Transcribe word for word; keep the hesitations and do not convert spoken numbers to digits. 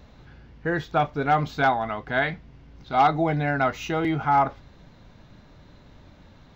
Here's stuff that I'm selling, okay? So I'll go in there and I'll show you how to